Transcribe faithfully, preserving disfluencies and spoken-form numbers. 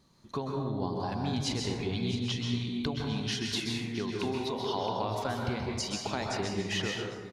公务往来密切的原因之一，东营市区有多座豪华饭店及快捷旅社，